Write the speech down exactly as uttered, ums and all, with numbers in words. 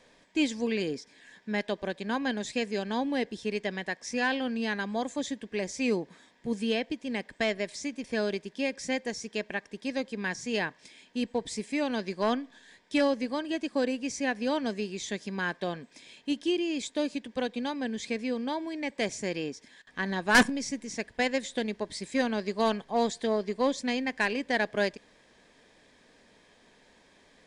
της Βουλής. Με το προτινόμενο σχέδιο νόμου επιχειρείται μεταξύ άλλων η αναμόρφωση του πλαισίου που διέπει την εκπαίδευση, τη θεωρητική εξέταση και πρακτική δοκιμασία υποψηφίων οδηγών και οδηγών για τη χορήγηση αδειών οδήγησης οχημάτων. Οι κύριοι στόχοι του προτινόμενου σχεδίου νόμου είναι τέσσερις. Αναβάθμιση της εκπαίδευσης των υποψηφίων οδηγών, ώστε ο οδηγός να είναι καλύτερα προετοιμασμένος